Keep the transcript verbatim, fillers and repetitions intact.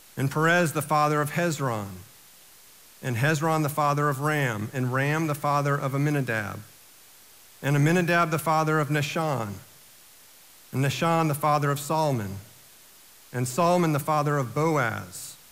and Perez the father of Hezron, and Hezron the father of Ram, and Ram the father of Amminadab, and Amminadab the father of Nahshon, and Nahshon the father of Salmon, and Salmon the father of Boaz,